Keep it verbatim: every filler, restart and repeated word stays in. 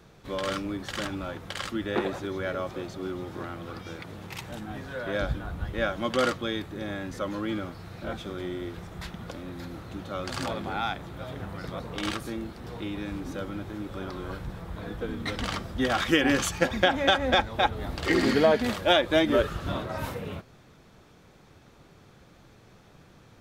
Well, and we spent like three days that we had off days, so we move around a little bit. Yeah, yeah. My brother played in San Marino, actually, in two thousand eight, I think, eight and seven, I think he played over there. Yeah, it is. Good luck. All right, thank you.